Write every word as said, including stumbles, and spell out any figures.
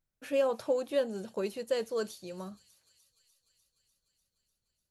是要偷卷子回去再做题吗？